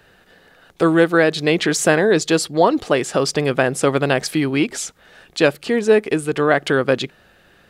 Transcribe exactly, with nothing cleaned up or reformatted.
The River Edge Nature Center is just one place hosting events over the next few weeks. Jeff Kierzik is the director of education.